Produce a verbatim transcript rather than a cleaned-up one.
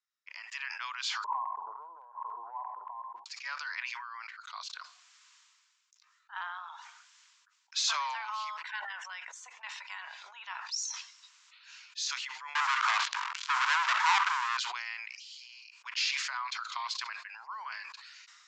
and didn't notice her costume was in there, so he washed the costumes together and he ruined her costume. Oh. So they're all he, kind of like significant lead-ups. So he ruined her costume. So what ended up happening is when he, when she found her costume had been ruined,